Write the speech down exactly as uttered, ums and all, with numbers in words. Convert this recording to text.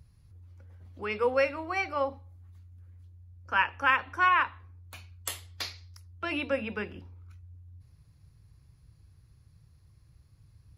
Wiggle, wiggle, wiggle. Clap, clap, clap. Boogie, boogie, boogie.